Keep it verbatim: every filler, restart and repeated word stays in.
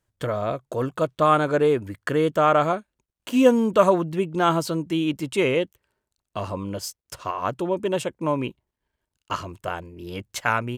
अत्र कोल्कत्तानगरे विक्रेतारः कियन्तः उद्विग्नाः सन्ति इति चेत् अहं न स्थातुमपि न शक्नोमि। अहं तान् नेच्छामि।